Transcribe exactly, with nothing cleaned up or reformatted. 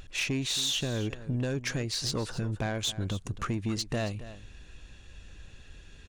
She showed no traces of her embarrassment of the previous day.